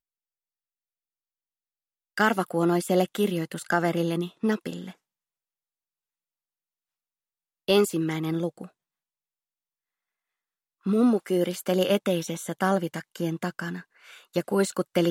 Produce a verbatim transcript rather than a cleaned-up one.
Karvakuonoiselle kirjoituskaverilleni Napille. Ensimmäinen luku. Mummu kyyristeli eteisessä talvitakkien takana ja kuiskutteli